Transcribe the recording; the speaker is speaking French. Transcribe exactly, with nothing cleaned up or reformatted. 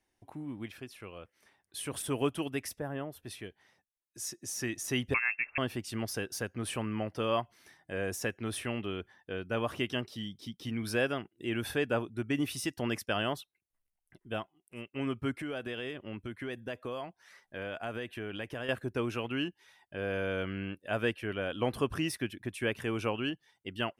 Beaucoup Wilfried sur, heu, sur ce retour d'expérience puisque c'est c'est c'est hyper important effectivement cette cette notion de mentor, heu, cette notion de, heu, d'avoir quelqu'un qui qui qui nous aide et le fait d'av de bénéficier de ton expérience, ben, on on ne peut qu'adhérer, on ne peut qu'être d'accord, heu, avec, heu, la carrière que tu as aujourd'hui, hem, avec, heu, la l'entreprise que tu que tu as créée aujourd'hui. Eh bien,